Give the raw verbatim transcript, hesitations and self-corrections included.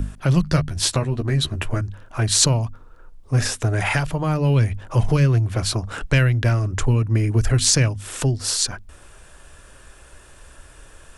I looked up in startled amazement when I saw, less than a half a mile away, a whaling vessel bearing down toward me with her sail full set.